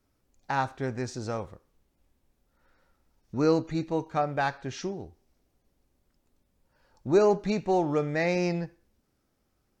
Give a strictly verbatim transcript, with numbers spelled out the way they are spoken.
after this is over? Will people come back to shul? Will people remain